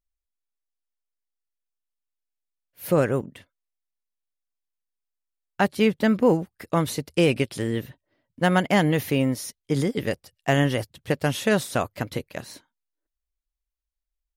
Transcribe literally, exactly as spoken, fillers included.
Förord. Att ge ut en bok om sitt eget liv när man ännu finns i livet är en rätt pretentiös sak, kan tyckas.